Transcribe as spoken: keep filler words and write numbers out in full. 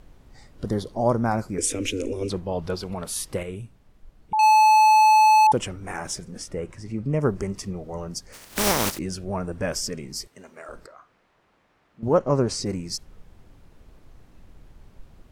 but there's automatically assumption that Lonzo Ball doesn't want to stay. Such a massive mistake, because if you've never been to New Orleans, New Orleans is one of the best cities in America. What other cities